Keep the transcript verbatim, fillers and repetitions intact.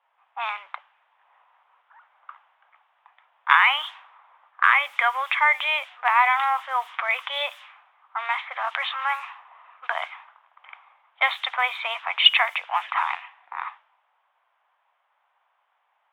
And I, I double charge it, but I don't know if it'll break it or mess it up or something. But just to play safe, I just charge it one time now.